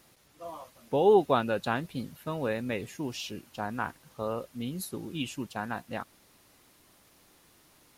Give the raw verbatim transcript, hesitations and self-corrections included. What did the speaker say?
博物馆的展品分为美术史展览和民俗艺术展览两。